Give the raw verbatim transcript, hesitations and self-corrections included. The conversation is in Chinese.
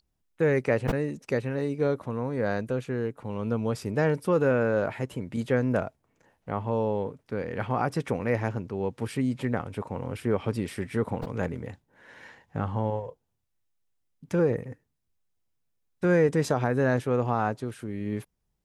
对，改成了改成了一个恐龙园，都是恐龙的模型，但是做的还挺逼真的。然后对，然后而且种类还很多，不是一只两只恐龙，是有好几十只恐龙在里面。然后对对对，小孩子来说的话，就属于